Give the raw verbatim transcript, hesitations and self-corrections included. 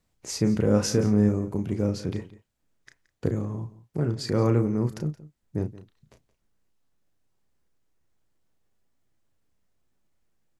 Siempre va a ser medio complicado salir. Pero bueno, si hago algo que me gusta, bien.